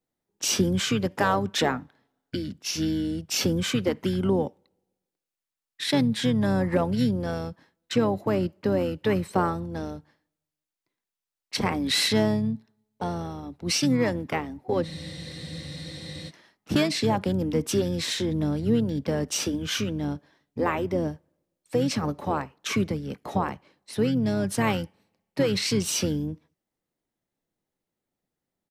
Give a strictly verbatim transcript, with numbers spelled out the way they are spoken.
情绪的高涨以及情绪的低落，甚至呢容易呢就会对对方呢产生呃不信任感，或者天使要给你们的建议是呢，因为你的情绪呢来得非常的快，去得也快，所以呢在对事情